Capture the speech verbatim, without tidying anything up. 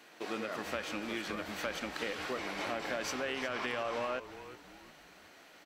than the professional, using the professional kit. Okay, so there you go, D I Y.